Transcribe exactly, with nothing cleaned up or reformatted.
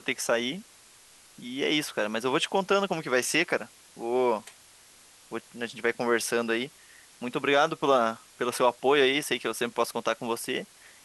ter que sair. E é isso, cara. Mas eu vou te contando como que vai ser, cara. Vou... vou... A gente vai conversando aí. Muito obrigado pela... pelo seu apoio aí. Sei que eu sempre posso contar com você.